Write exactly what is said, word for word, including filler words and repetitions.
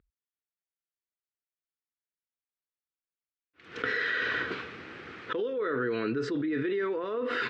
Hello everyone, this will be a video of